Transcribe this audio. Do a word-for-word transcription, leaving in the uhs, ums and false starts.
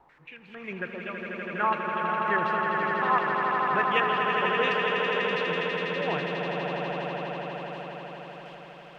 Meaning that they don't not hear something common, but yet the list is one.